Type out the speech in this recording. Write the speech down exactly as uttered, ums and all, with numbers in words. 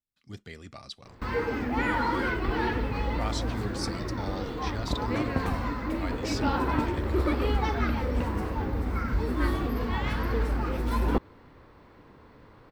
with Bailey Boswell. Prosecutor Santel, just another one by the scene.